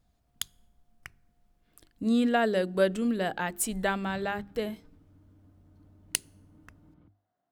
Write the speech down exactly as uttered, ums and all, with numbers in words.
Nyi la le gbe ɖum le atidama la te.